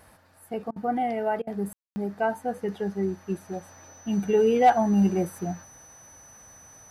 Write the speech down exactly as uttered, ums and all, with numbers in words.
Se compone de varias decenas de casas y otros edificios, incluida una iglesia.